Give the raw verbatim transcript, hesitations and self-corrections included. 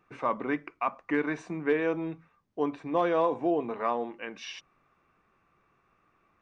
Fabrik abgerissen werden und neuer Wohnraum entsteht.